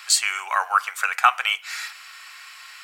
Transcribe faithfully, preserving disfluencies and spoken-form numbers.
who are working for the company.